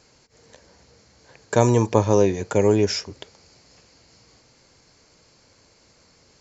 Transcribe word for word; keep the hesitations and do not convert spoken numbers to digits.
камнем по голове король и шут